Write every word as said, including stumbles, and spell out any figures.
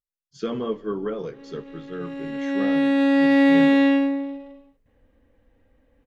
Some of her relics are preserved in a shrine in Hanover.